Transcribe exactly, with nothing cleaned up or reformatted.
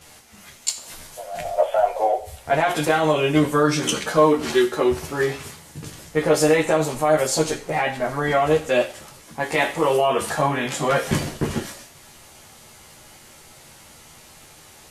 That sounds cool. I'd have to download a new version of code to do Code three. Because that eight thousand five has such a bad memory on it that I can't put a lot of code into it.